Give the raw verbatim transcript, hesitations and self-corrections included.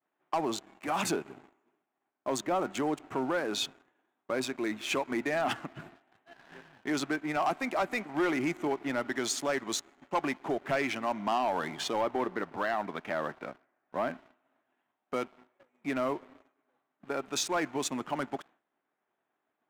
I was gutted. I was gutted. George Perez basically shot me down. He was a bit, you know, I think, I think really he thought, you know, because Slade was probably Caucasian, I'm Maori, so I brought a bit of brown to the character, right? But, you know, the, the Slade was in the comic book.